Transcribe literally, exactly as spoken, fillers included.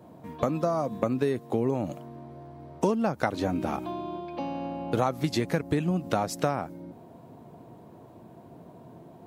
ਬੰਦਾ ਬੰਦੇ ਕੋਲੋਂ ਓਲਾ ਕਰ ਜਾਂਦਾ। ਰੱਬ ਵੀ ਜੇਕਰ ਪਹਿਲੋਂ ਦੱਸਦਾ